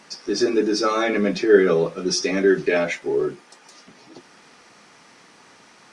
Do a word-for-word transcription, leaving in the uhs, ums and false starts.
is in the design and material of the standard dashboard.